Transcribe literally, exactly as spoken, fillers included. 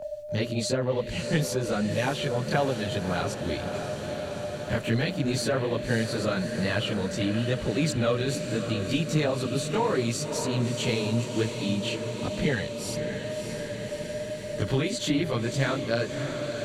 making several appearances on national television last week. After making these several appearances on national T V, the police noticed that the details of the stories seemed to change with each appearance. The police chief of the town... Uh,